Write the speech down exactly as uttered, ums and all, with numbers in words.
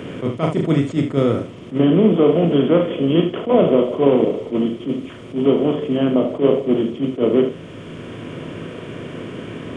partis politiques. Mais nous avons déjà signé trois accords politiques. Nous avons signé un accord politique avec